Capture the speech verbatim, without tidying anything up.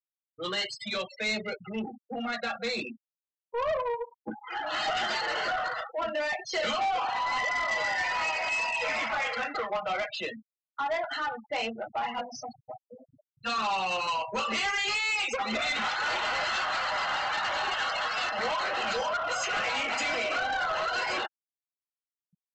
relates to your favourite group, who might that be? One Direction. You're very mental, One Direction. I don't have a favourite, but I have a soft spot. Oh, well, here he is! what? What are you doing?